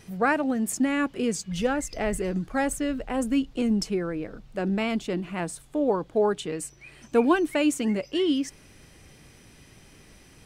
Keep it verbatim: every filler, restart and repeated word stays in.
Rattle and Snap is just as impressive as the interior. The mansion has four porches. The one facing the east